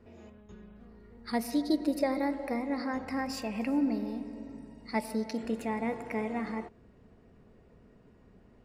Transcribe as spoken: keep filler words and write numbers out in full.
हंसी की तिजारत कर रहा था शहरों में, हंसी की तिजारत कर रहा